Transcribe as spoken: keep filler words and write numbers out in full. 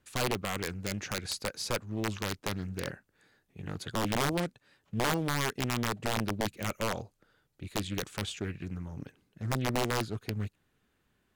fight about it and then try to st- set rules right then and there. You know, it's like, oh, you know what? No more internet during the week at all, because you get frustrated in the moment. And then you realize, okay, my